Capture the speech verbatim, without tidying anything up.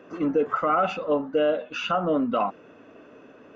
in the crash of the Shenandoah.